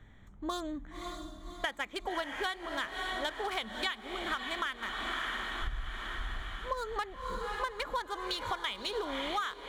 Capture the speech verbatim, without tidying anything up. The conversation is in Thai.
มึงแต่จากที่กูเป็นเพื่อนมึงอะแล้วกูเห็นทุกอย่างที่มึงทำให้มันอะมึงมันมันไม่ควรจะมีคนไหนไม่รู้อะ